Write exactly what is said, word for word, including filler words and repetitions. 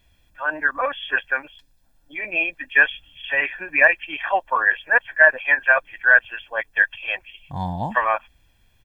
Under most systems, you need to just say who the I T helper is, and that's the guy that hands out the addresses like they're candy Aww. from a